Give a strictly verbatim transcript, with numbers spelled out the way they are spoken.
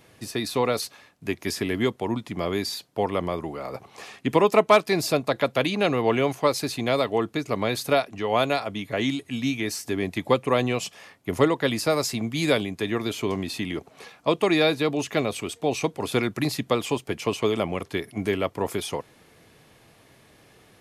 dieciséis horas de que se le vio por última vez por la madrugada. Y por otra parte, en Santa Catarina, Nuevo León, fue asesinada a golpes la maestra Joana Abigail Líguez, de veinticuatro años, quien fue localizada sin vida en el interior de su domicilio. Autoridades ya buscan a su esposo por ser el principal sospechoso de la muerte de la profesora.